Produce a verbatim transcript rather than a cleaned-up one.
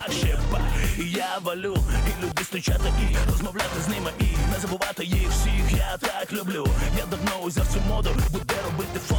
Щепа, я валю, і люди стучати, і розмовляти з ними, і не забувати їх всіх, я так люблю. Я давно узяв цю моду, буде робити фото.